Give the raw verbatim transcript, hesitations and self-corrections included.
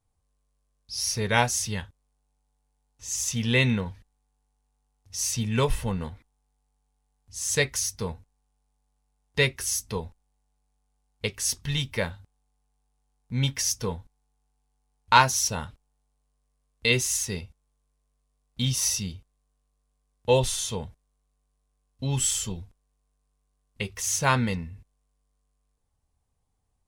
cerácea, sileno, xilófono, sexto, texto, explica, mixto, asa, ese, isi, oso, usu, examen.